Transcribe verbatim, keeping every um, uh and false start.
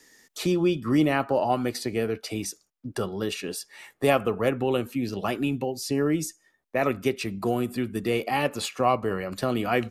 Kiwi, green apple, all mixed together, tastes delicious. They have the Red Bull infused lightning bolt series. That'll get you going through the day. Add the strawberry. I'm telling you, I've